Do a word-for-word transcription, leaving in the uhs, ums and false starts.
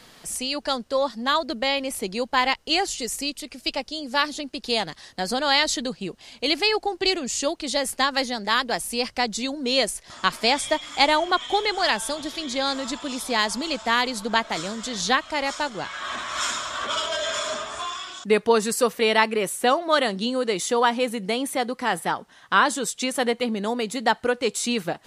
Se o cantor Naldo Bene seguiu para este sítio que fica aqui em Vargem Pequena, na zona oeste do Rio. Ele veio cumprir um show que já estava agendado há cerca de um mês. A festa era uma comemoração de fim de ano de policiais militares do batalhão de Jacarepaguá. Depois de sofrer agressão, Moranguinho deixou a residência do casal. A justiça determinou medida protetiva.